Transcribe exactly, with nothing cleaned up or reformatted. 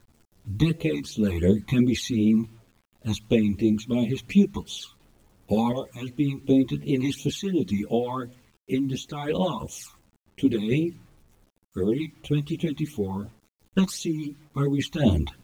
decades later can be seen as paintings by his pupils, or as being painted in his facility, or in the style of. Today, early twenty twenty-four, let's see where we stand.